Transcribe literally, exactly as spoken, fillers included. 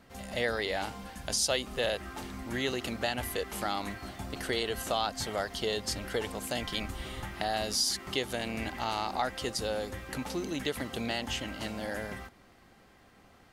area, a site that really can benefit from the creative thoughts of our kids and critical thinking, has given uh, our kids a completely different dimension in their